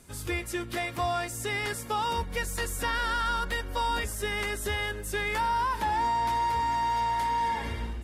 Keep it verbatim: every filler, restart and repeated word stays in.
Speed two K Voices, focus the sound and voices into your head.